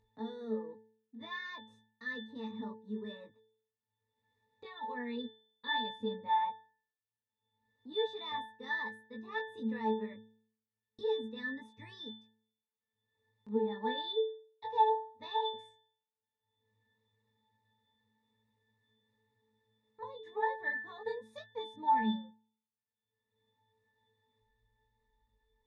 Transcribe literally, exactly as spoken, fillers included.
Oh, that I can't help you with. Don't worry, I assumed that. You should ask Gus, the taxi driver. He is down the street. Really? Okay, thanks. My driver called in sick this morning.